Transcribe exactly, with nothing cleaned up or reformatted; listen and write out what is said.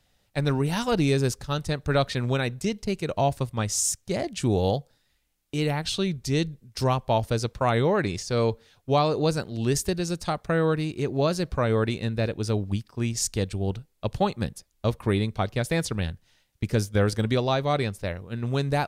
And the reality is, as content production, when I did take it off of my schedule, it actually did drop off as a priority. So while it wasn't listed as a top priority, it was a priority in that it was a weekly scheduled appointment of creating Podcast Answer Man, because there's going to be a live audience there. And when that